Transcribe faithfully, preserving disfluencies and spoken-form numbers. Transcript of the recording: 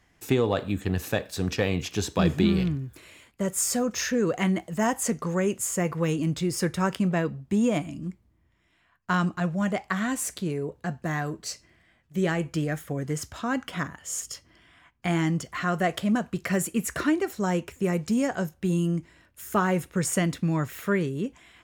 feel like you can affect some change just by mm-hmm. being. That's so true. And that's a great segue into, so talking about being, um, I want to ask you about the idea for this podcast and how that came up, because it's kind of like the idea of being five percent more free